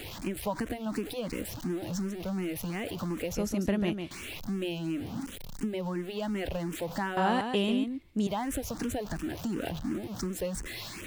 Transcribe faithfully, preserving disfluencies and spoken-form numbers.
enfócate en lo que quieres, ¿no? Eso siempre me decía, y como que eso, eso siempre, siempre me, me, me volvía, me reenfocaba en mirar esas otras alternativas, ¿no? Entonces,